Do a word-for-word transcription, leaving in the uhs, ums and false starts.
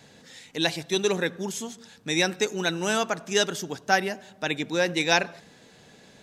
en la gestión de los recursos mediante una nueva partida presupuestaria para que puedan llegar